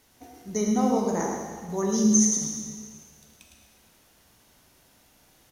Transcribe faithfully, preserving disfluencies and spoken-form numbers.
de Novograd-Volynsky.